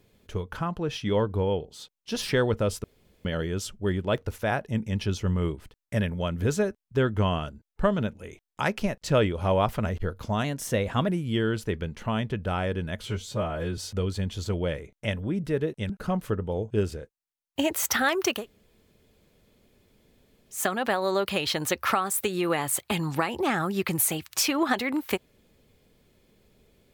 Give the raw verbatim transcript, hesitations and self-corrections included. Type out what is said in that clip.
to accomplish your goals. Just share with us the areas where you'd like the fat and inches removed. And in one visit, they're gone permanently. I can't tell you how often I hear clients say how many years they've been trying to diet and exercise those inches away. And we did it in a comfortable visit. It's time to get Sonobella locations across the U S, and right now you can save two hundred fifty dollars